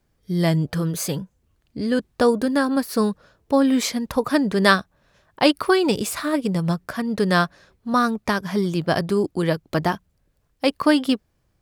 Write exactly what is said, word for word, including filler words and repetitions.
ꯂꯟ ꯊꯨꯝꯁꯤꯡ ꯂꯨꯠ ꯇꯧꯗꯨꯅ ꯑꯃꯁꯨꯡ ꯄꯣꯂ꯭ꯌꯨꯁꯟ ꯊꯣꯛꯍꯟꯗꯨꯅ ꯑꯩꯈꯣꯏꯅ ꯏꯁꯥꯒꯤꯗꯃꯛ ꯈꯟꯗꯨꯅ ꯃꯥꯡ ꯇꯥꯛꯍꯜꯂꯤꯕ ꯑꯗꯨ ꯎꯔꯛꯄꯗ ꯑꯩꯈꯣꯏꯒꯤ